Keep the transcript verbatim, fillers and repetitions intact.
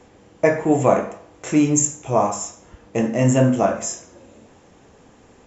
Aquovite Cleanse Plus and Enzyplex.